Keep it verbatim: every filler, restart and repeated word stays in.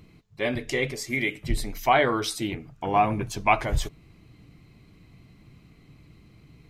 Then the cake is heated using fire or steam, allowing the tobacco to